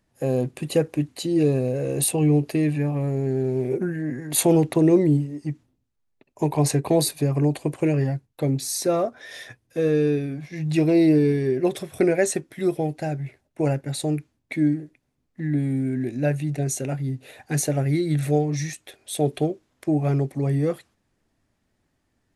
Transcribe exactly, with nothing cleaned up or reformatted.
euh, petit à petit euh, s'orienter vers euh, l- son autonomie et en conséquence vers l'entrepreneuriat. Comme ça, euh, je dirais euh, l'entrepreneuriat, c'est plus rentable pour la personne que le, le- la vie d'un salarié. Un salarié, il vend juste son temps pour un employeur